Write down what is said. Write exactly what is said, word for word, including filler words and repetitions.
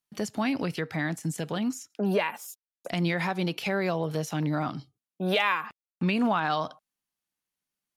at this point with your parents and siblings? Yes. And you're having to carry all of this on your own. Yeah. Meanwhile,